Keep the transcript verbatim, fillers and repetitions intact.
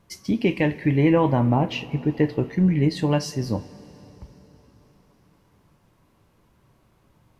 Le stick est calculé lors d'un match et peut être cumulé sur la saison.